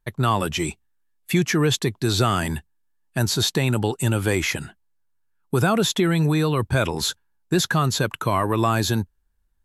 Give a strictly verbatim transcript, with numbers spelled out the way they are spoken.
technology, futuristic design, and sustainable innovation. Without a steering wheel or pedals, this concept car relies in